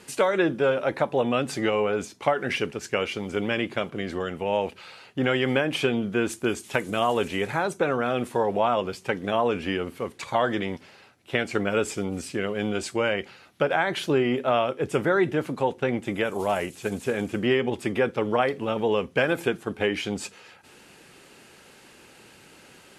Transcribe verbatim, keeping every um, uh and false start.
Started uh, a couple of months ago as partnership discussions, and many companies were involved. You know, you mentioned this this technology. It has been around for a while, this technology of, of targeting cancer medicines, you know, in this way. But actually, uh, it's a very difficult thing to get right, and to, and to be able to get the right level of benefit for patients